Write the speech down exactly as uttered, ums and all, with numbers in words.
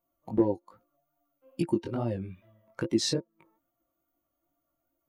Kubok, ikutan ayem, katisep.